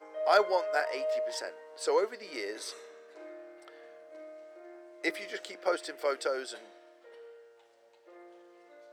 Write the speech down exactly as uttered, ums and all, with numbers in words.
I want that eighty percent. So over the years, if you just keep posting photos and